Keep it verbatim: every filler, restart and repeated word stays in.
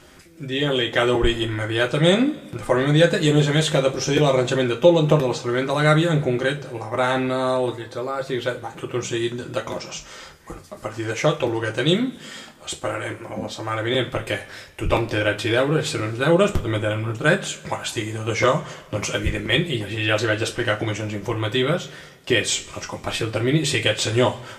Dient-li que ha d'obrir immediatament, de forma immediata, i a més a més que ha de procedir a l'arranjament de tot l'entorn de l'establiment de la gàbia, en concret la brana, els llits elàstics, etcètera. Tot un seguit de coses. Bueno, a partir d'això, tot el que tenim, esperarem a la setmana vinent perquè tothom té drets i deures, i serà uns deures, però també tenen uns drets. Quan estigui tot això, doncs evidentment, i ja els hi vaig explicar a comissions informatives, que és, doncs quan passi el termini, si aquest senyor